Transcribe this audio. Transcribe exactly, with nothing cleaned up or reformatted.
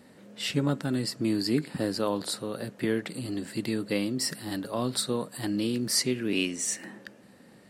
Shimatane's music has also appeared in video games and also anime series.